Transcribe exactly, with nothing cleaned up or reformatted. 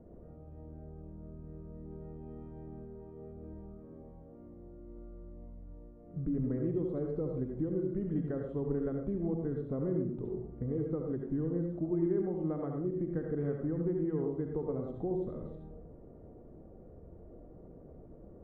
Bienvenidos a estas lecciones bíblicas sobre el Antiguo Testamento. En estas lecciones cubriremos la magnífica creación de Dios de todas las cosas.